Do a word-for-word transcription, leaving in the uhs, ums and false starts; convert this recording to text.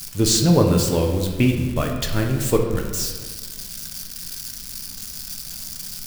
The snow on this log was beaten by tiny footprints.